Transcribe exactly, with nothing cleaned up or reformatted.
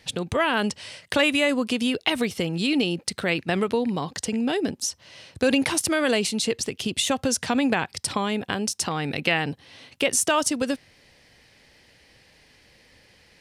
National brand, Klaviyo will give you everything you need to create memorable marketing moments, building customer relationships that keep shoppers coming back time and time again. Get started with a